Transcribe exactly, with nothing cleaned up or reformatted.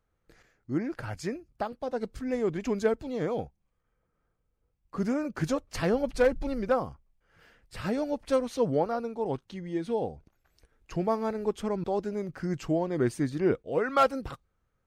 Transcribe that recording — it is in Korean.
을 가진 땅바닥의 플레이어들이 존재할 뿐이에요. 그들은 그저 자영업자일 뿐입니다. 자영업자로서 원하는 걸 얻기 위해서 조망하는 것처럼 떠드는 그 조언의 메시지를 얼마든 바...